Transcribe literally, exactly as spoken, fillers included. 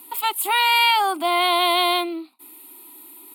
for thrill then.